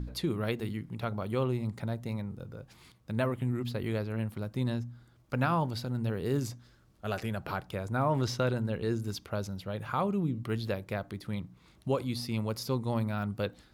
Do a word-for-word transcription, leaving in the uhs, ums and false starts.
too, right? That you, you talk about Yoli and connecting and the, the, the networking groups that you guys are in for Latinas. But now all of a sudden there is a Latina podcast. Now all of a sudden there is this presence, right? How do we bridge that gap between what you see and what's still going on, but